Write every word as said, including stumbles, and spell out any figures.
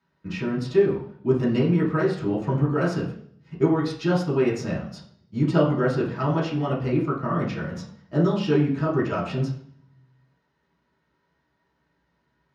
Insurance too, with the Name Your Price tool from Progressive. It works just the way it sounds. You tell Progressive how much you want to pay for car insurance, and they'll show you coverage options